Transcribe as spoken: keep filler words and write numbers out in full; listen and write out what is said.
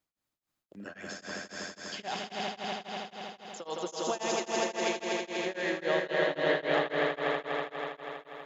Nice. Yeah. So the swag is very real there.